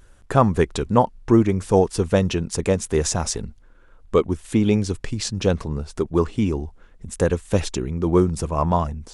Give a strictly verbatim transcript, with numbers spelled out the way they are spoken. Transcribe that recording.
Come, Victor, not brooding thoughts of vengeance against the assassin, but with feelings of peace and gentleness that will heal, instead of festering, the wounds of our minds.